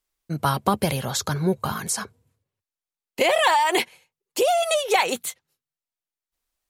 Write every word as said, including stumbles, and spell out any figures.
Tempaa paperiroskan mukaansa. Perään! Kiinni jäit!